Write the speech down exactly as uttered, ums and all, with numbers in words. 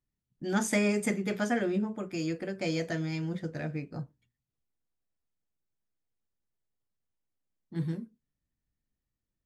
No sé si a ti te pasa lo mismo porque yo creo que allá también hay mucho tráfico. Ujú.